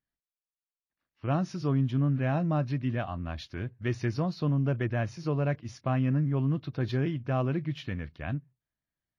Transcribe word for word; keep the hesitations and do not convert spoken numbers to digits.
Fransız oyuncunun Real Madrid ile anlaştığı ve sezon sonunda bedelsiz olarak İspanya'nın yolunu tutacağı iddiaları güçlenirken,